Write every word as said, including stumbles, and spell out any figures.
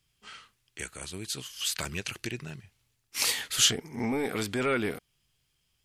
и оказывается в ста метрах перед нами. Слушай, мы разбирали